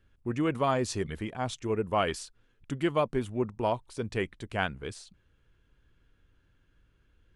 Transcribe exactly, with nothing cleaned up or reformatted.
Would you advise him, if he asked your advice, to give up his wood blocks and take to canvas?